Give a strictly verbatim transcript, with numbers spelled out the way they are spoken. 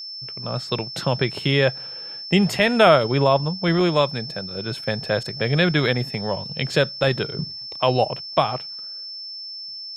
A nice little topic here. Nintendo, we love them. We really love Nintendo. They're just fantastic. They can never do anything wrong, except they do a lot. But